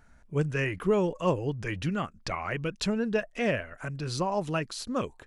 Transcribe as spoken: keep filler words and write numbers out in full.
When they grow old, they do not die, but turn into air and dissolve like smoke.